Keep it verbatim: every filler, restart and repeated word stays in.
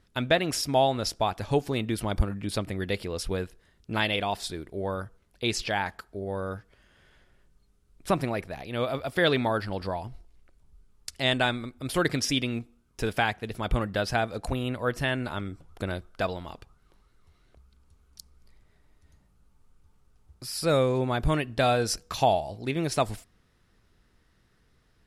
I'm betting small in this spot to hopefully induce my opponent to do something ridiculous with nine eight offsuit or ace-jack or something like that. You know, a, a fairly marginal draw. And I'm I'm sort of conceding to the fact that if my opponent does have a queen or a ten, I'm going to double him up. So my opponent does call, leaving himself with